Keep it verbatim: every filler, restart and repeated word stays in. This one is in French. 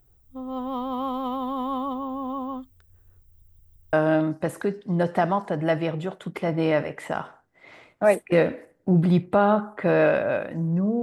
Euh, parce que notamment, tu as de la verdure toute l'année avec ça. Parce Oui. que, oublie pas que nous,